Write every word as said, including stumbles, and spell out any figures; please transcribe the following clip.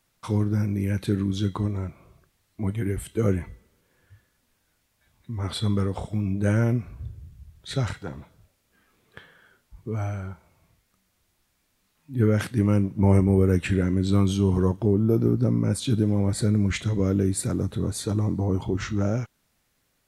خوردن نیت روزه کنن. ما گرفتاریم، مخصوصا برای خوندن سختم. و یه وقتی من ماه مبارکی رمضان ظهر را قول داده بودم مسجد امام حسن مجتبی علیه السلام به آقای خوشوقت